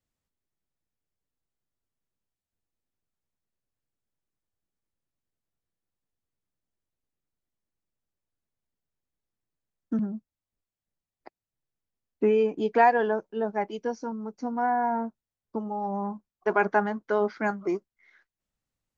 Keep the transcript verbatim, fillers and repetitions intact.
Ujú. Sí, y claro, lo- los gatitos son mucho más como departamento friendly.